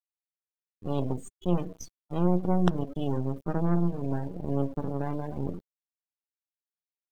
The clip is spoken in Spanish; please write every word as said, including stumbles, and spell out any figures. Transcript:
ni los químicos entran metidos de forma normal en el programa de